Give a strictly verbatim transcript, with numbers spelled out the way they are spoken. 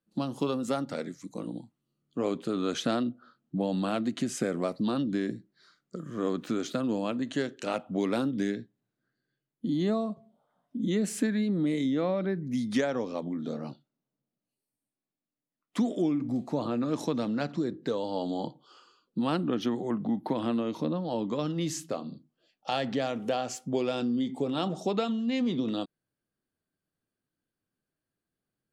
من خودم زن تعریف میکنم، رابطه داشتن با مردی که ثروتمنده، رابطه داشتن با مردی که قد بلنده، یا یه سری معیار دیگر رو قبول دارم. تو الگو کهنای خودم، نه تو ادعاهاما، من راجع به الگو کهنای خودم آگاه نیستم. اگر دست بلند میکنم خودم نمیدونم.